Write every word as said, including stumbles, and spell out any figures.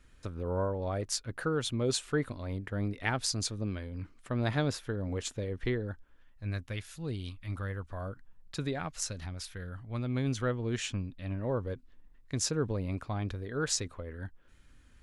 of the auroral lights occurs most frequently during the absence of the moon from the hemisphere in which they appear, and that they flee, in greater part, to the opposite hemisphere when the moon's revolution in an orbit considerably inclined to the Earth's equator